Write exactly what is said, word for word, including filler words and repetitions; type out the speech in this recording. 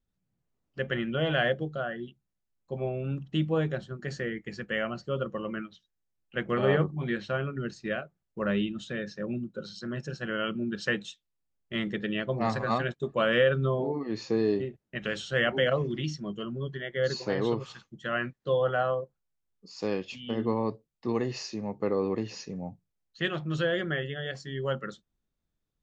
Dependiendo de la época, hay como un tipo de canción que se, que se pega más que otra, por lo menos. Recuerdo yo Claro. cuando yo estaba en la universidad, por ahí, no sé, segundo, tercer semestre, salió el álbum de Sech, en que tenía como esas Ajá. canciones Tu Cuaderno. Uy, sí. Sí. Entonces eso se había Uf, pegado durísimo, todo el mundo tenía que ver con sí, eso, se uf. escuchaba en todo lado. Se Y pegó durísimo, pero durísimo. sí, no, no sabía que en Medellín había sido igual, pero